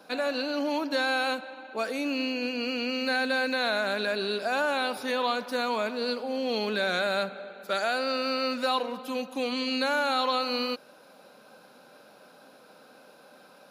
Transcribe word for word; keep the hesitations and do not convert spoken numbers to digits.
لنا الهدى وإن لنا للآخرة والأولى فأنذرتكم نارا